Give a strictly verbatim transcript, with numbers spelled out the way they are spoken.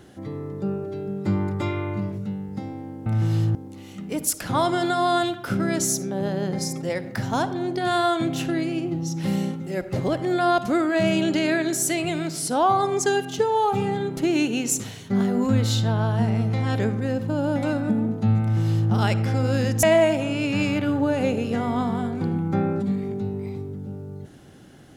It's coming on Christmas, they're cutting down trees, they're putting up reindeer and singing songs of joy and peace. I wish I had a river I could fade away on.